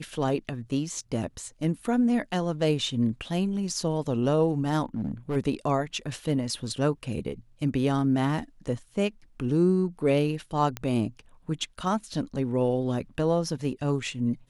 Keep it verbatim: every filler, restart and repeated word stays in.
flight of these steps, and from their elevation plainly saw the low mountain where the Arch of Phinis was located, and beyond that the thick blue-gray fog bank which constantly roll like billows of the ocean